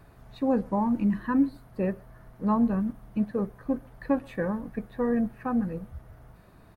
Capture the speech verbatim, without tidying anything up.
She was born in Hampstead, London, into a cultured Victorian family.